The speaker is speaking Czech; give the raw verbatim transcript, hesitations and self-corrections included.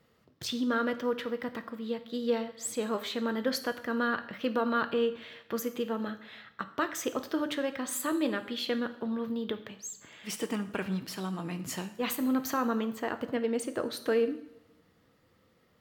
přijímáme toho člověka takový, jaký je, s jeho všema nedostatkama, chybama i pozitivama. A pak si od toho člověka sami napíšeme omluvný dopis. Vy jste ten první psala mamince? Já jsem ho napsala mamince a teď nevím, jestli to ustojím.